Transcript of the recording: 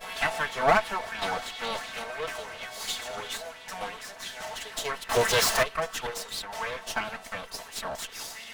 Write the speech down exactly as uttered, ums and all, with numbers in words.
We'll just take our choice of some red china cups and saucers.